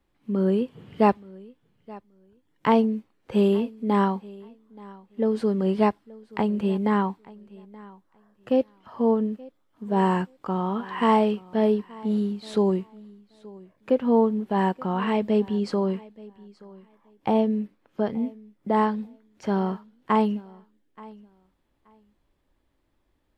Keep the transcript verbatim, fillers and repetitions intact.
mới gặp, anh thế nào, lâu rồi mới gặp, anh thế nào, kết hôn và có hai baby rồi, kết hôn và có hai baby rồi, em vẫn đang chờ anh.